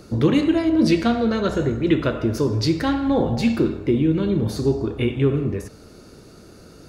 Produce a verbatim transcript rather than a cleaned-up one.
どれぐらいの時間の長さで見るかっていう、そう時間の軸っていうのにもすごくよるんです。